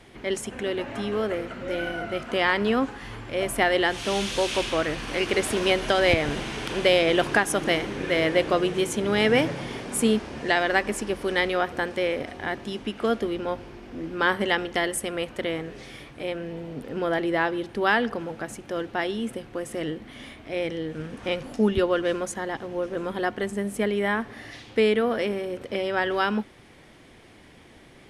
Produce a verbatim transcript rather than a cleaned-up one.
El ciclo electivo de, de, de este año eh, se adelantó un poco por el crecimiento de, de los casos de, de, de COVID diecinueve. Sí, la verdad que sí que fue un año bastante atípico, tuvimos más de la mitad del semestre en, en modalidad virtual, como casi todo el país. Después el, el, en julio volvemos a la, volvemos a la presencialidad, pero eh, evaluamos